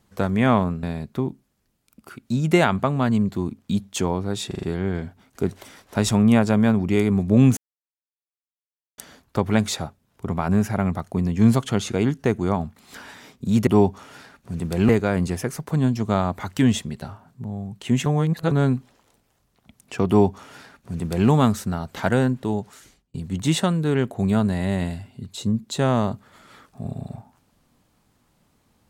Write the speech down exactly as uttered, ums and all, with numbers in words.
있다면 네, 또 그 이 대 안방마님도 있죠, 사실. 그 다시 정리하자면 우리에게 뭐 몽 더 블랭크샵으로 많은 사랑을 받고 있는 윤석철 씨가 일 대고요. 이 대도 뭐 이제 멜로디가 이제 색소폰 연주가 박기훈 씨입니다. 뭐 기훈 씨 경우에는 저도 뭐 이제 멜로망스나 다른 또 이 뮤지션들 공연에 진짜 어